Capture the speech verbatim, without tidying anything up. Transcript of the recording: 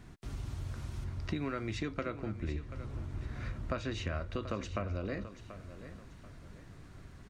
Tinc una missió per a complir: passejar tots els pardalets